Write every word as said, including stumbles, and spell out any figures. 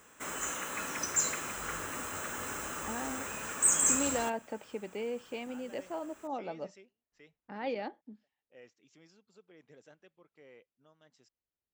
Ah, similar a ChatGPT, Gemini, ¿de esa Ándale. dónde estamos Sí, sí, hablando? sí, sí, Ah, justo. ya. Este, y se me hizo súper interesante porque, no manches.